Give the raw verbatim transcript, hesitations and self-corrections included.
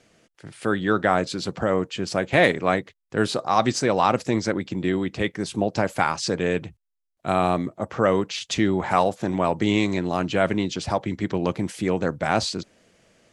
for your guys' approach is like, hey, like there's obviously a lot of things that we can do. We take this multifaceted um, approach to health and well-being and longevity, and just helping people look and feel their best.